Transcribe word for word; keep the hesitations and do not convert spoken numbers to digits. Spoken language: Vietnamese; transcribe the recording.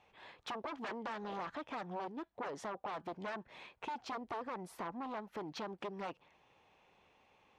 Trung Quốc vẫn đang là khách hàng lớn nhất của rau quả Việt Nam khi chiếm tới gần sáu mươi lăm phần trăm kim ngạch.